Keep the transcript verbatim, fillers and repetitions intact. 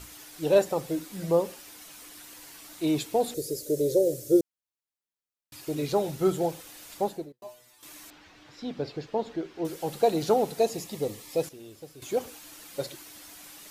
il reste un peu humain. Et je pense que c'est ce que les gens ont besoin. Ce que les gens ont besoin. Je pense que les gens... Si, parce que je pense que... En tout cas, les gens, en tout cas, c'est ce qu'ils veulent. Ça, c'est ça, c'est sûr. Parce que